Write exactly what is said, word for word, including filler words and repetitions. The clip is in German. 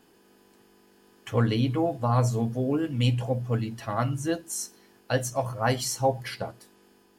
Toledo war sowohl Metropolitansitz als auch Reichshauptstadt.